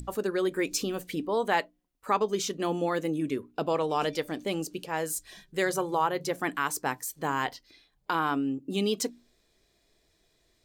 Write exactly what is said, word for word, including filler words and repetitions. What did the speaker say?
with a really great team of people that probably should know more than you do about a lot of different things, because there's a lot of different aspects that um, you need to